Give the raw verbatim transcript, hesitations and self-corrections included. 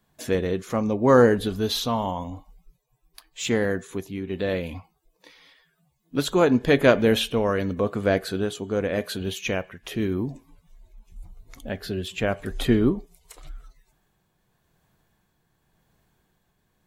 benefited from the words of this song shared with you today. Let's go ahead and pick up their story in the book of Exodus. We'll go to Exodus chapter two. Exodus chapter two.